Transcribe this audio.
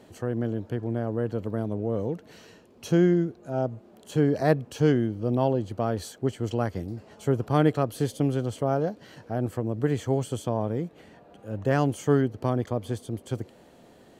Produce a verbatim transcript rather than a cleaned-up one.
Three million people now read it around the world. To, uh, to add to the knowledge base which was lacking through the Pony Club systems in Australia and from the British Horse Society uh, down through the Pony Club systems to the